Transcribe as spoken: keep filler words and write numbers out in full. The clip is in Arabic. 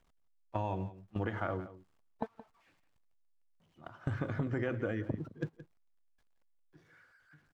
اه مريحة قوي. بجد ايوه.